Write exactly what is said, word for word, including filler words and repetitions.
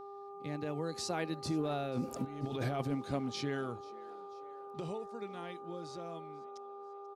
And uh, we're excited to uh, be able to have him come and share. The hope for tonight was um,